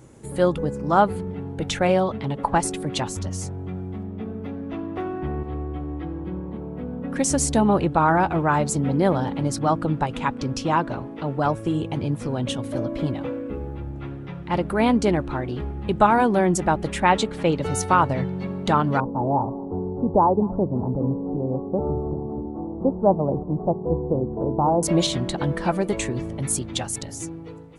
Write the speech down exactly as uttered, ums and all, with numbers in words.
filled with love, betrayal, and a quest for justice. Crisostomo Ibarra arrives in Manila and is welcomed by Captain Tiago, a wealthy and influential Filipino. At a grand dinner party, Ibarra learns about the tragic fate of his father, Don Rafael, who died in prison under mysterious circumstances. This revelation sets the stage for Ibarra's mission to uncover the truth and seek justice.